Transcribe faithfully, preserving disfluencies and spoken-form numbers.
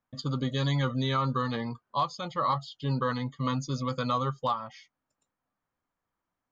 To the beginning of neon burning, off-center oxygen burning commences with another flash.